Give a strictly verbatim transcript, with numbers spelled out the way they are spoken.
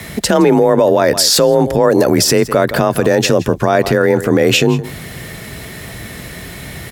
Tell me more about why it's so important that we safeguard confidential and proprietary information.